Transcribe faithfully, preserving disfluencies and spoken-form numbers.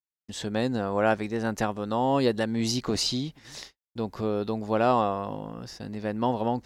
une semaine, euh, voilà, avec des intervenants. Il y a de la musique aussi. Donc, euh, donc voilà, euh, c'est un événement vraiment